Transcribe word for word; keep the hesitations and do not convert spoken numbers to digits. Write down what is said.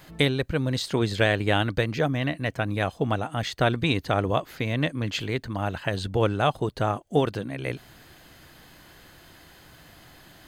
Il-Prim Ministru Iżraeljan Benjamin Netanyahu ma laqax talbiet għal waqfien mill-ġlied mal-Hezbollah u ta' ordni lil